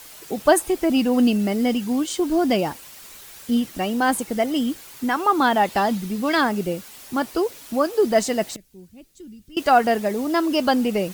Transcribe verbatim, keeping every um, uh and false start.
ಉಪಸ್ಥಿತರಿರೋ ನಿಮ್ಮೆಲ್ಲರಿಗೂ ಶುಭೋದಯ. ಈ ತ್ರೈಮಾಸಿಕದಲ್ಲಿ ನಮ್ಮ ಮಾರಾಟ ದ್ವಿಗುಣ ಆಗಿದೆ ಮತ್ತು ಒಂದು ದಶಲಕ್ಷಕ್ಕೂ ಹೆಚ್ಚು ರಿಪೀಟ್ ಆರ್ಡರ್‌ಗಳು ನಮ್ಗೆ ಬಂದಿವೆ.